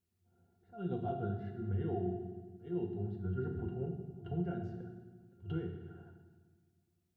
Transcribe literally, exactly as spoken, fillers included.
上一个版本是没有没有东西的，就是普通普通战旗。不对，